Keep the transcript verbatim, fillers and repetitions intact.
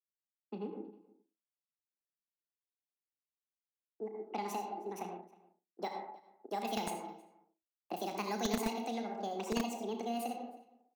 Ujú. Mm, pero no sé, no sé. Yo yo prefiero eso. Prefiero estar loco y no saber que estoy loco, porque imagínate el sufrimiento que debe ser.